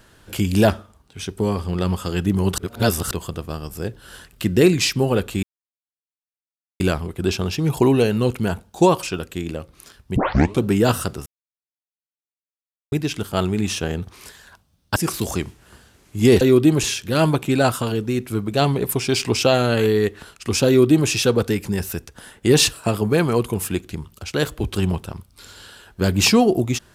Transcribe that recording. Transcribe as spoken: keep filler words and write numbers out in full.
קהילה, אני חושב שפה העולם החרדי מאוד חזק לתוך הדבר הזה, כדי לשמור על הקהילה, וכדי שאנשים יוכלו ליהנות מהכוח של הקהילה, מתוך ביחד הזה. תמיד יש לך על מי להישען, הסכסוכים. יש, היהודים יש גם בקהילה החרדית, וגם איפה שיש שלושה, שלושה יהודים ושישה בתי כנסת. יש הרבה מאוד קונפליקטים, השאלה איך פותרים אותם. והגישור הוא גישור.